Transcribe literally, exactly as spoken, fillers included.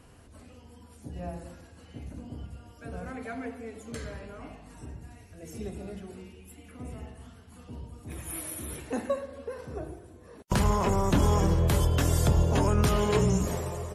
Ya. Perdona, ¿qué hambre tiene chula, no? El estilo tiene chula.